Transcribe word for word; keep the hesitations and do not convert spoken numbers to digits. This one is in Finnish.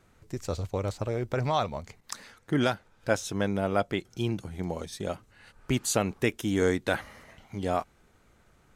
Itse asiassa voidaan saada jo ympäri maailmankin. Kyllä, tässä mennään läpi intohimoisia pizzan tekijöitä ja